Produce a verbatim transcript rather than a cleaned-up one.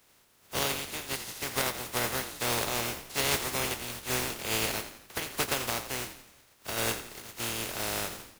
Hello YouTube, this is Super Apple Forever. So um, today we're going to be doing a uh, pretty quick unboxing of the uh,